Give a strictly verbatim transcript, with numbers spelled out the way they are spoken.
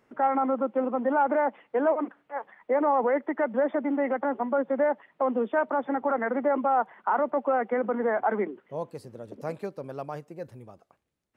ಕಾರಣ ಅನ್ನೋದು ತಿಳಿದು ಬಂದಿಲ್ಲ. ಆದ್ರೆ ಎಲ್ಲ ಒಂದು ಏನೋ ವೈಯಕ್ತಿಕ ದ್ವೇಷದಿಂದ ಈ ಘಟನೆ ಸಂಭವಿಸಿದೆ, ಒಂದು ವಿಷಯ ಪ್ರಾಶನ ಕೂಡ ನಡೆದಿದೆ ಎಂಬ ಆರೋಪ ಕೇಳಿ ಬಂದಿದೆ. Arvind. Okay Siddaraju, thank you. ತಮ್ಮೆಲ್ಲ ಮಾಹಿತಿಗೆ ಧನ್ಯವಾದ.